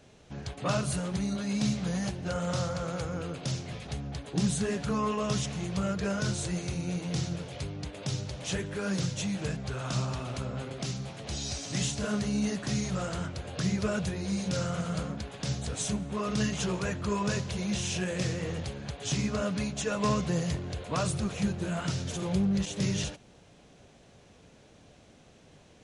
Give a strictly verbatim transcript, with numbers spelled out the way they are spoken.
Pár za milimetar uz ekološki magazin, čekajući vetar. Ništa nije kriva, kriva Drina, za suporne čovekove kiše, živa bića vode, vazduh jutra što uništiš.